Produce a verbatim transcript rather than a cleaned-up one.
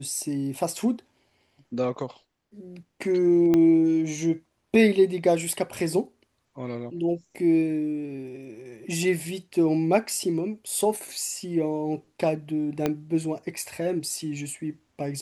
c'est fast-food D'accord. que je paye les dégâts jusqu'à présent. Oh là là. Donc, euh, j'évite au maximum, sauf si en cas de d'un besoin extrême, si je suis par exemple